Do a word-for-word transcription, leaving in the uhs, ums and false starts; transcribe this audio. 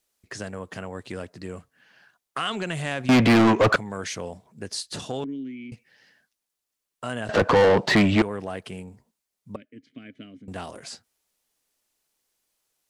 because I know what kind of work you like to do. I'm going to have you do a commercial that's totally unethical to your liking, but it's five thousand dollars.